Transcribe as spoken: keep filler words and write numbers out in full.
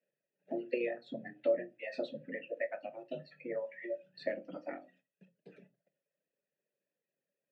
Un día, su mentor empieza a sufrir de cataratas y urge ser tratado.